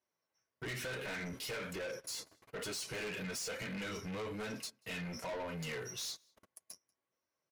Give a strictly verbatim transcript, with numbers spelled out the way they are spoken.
Rifat and Kvyat participated in the second new movement in following years.